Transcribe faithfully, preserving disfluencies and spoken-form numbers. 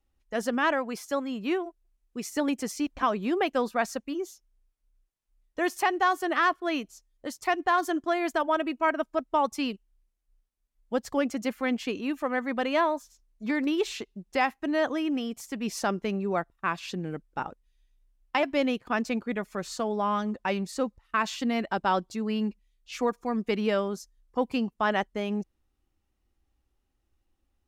Doesn't matter. We still need you. We still need to see how you make those recipes. There's ten thousand athletes. There's ten thousand players that want to be part of the football team. What's going to differentiate you from everybody else? Your niche definitely needs to be something you are passionate about. I've been a content creator for so long. I am so passionate about doing short form videos, poking fun at things.